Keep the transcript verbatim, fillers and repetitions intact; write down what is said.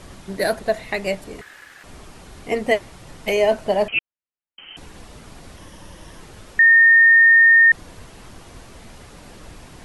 دي اكتر حاجات يعني. انت ايه اكتر اكل؟